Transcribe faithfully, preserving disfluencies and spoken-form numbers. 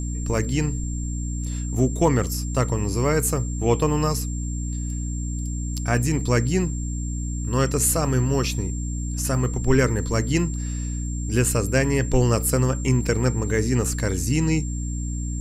плагин. WooCommerce, так он называется. Вот он у нас. Один плагин, но это самый мощный, самый популярный плагин для создания полноценного интернет-магазина с корзиной